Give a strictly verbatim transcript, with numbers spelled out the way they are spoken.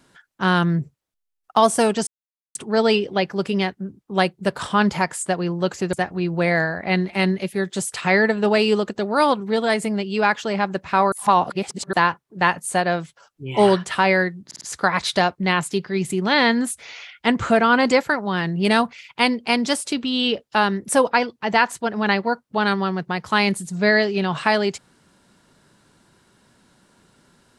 Um, also just really like looking at like the context that we look through that we wear. And, and if you're just tired of the way you look at the world, realizing that you actually have the power to that, that set of yeah. old, tired, scratched up, nasty, greasy lens and put on a different one, you know, and, and just to be, um, so I, that's when, when I work one-on-one with my clients, it's very, you know, highly